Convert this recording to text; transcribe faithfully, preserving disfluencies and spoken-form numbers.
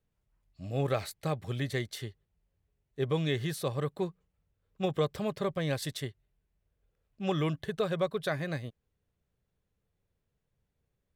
ମୁଁ ରାସ୍ତା ଭୁଲି ଯାଇଛି ଏବଂ ଏହି ସହରକୁ ମୁଁ ପ୍ରଥମ ଥର ପାଇଁ ଆସିଛି। ମୁଁ ଲୁଣ୍ଠିତ ହେବାକୁ ଚାହେଁ ନାହିଁ।